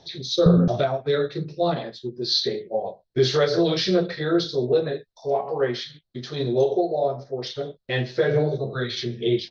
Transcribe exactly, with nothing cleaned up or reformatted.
concern about their compliance with the state law. This resolution appears to limit cooperation between local law enforcement and federal immigration agents.